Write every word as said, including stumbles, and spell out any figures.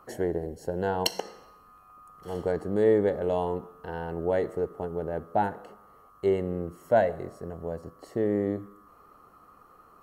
reading. So now I'm going to move it along and wait for the point where they're back in phase. In other words, the two